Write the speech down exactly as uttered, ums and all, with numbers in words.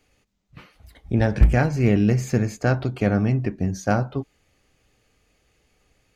In altri casi è l'essere stato chiaramente pensato